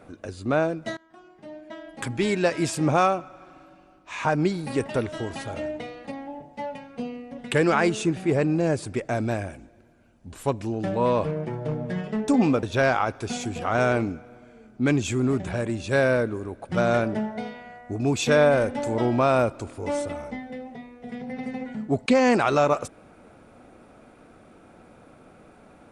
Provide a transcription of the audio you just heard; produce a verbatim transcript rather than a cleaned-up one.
الأزمان قبيلة اسمها حمية الفرسان، كانوا عايشين فيها الناس بأمان بفضل الله. ثم جاعت الشجعان من جنودها رجال وركبان ومشاة ورماة وفرسان، وكان على رأس